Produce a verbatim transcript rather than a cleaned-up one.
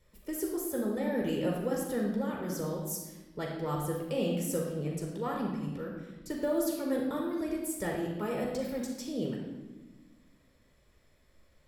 Physical similarity of Western blot results, like blobs of ink soaking into blotting paper, to those from an unrelated study by a different team.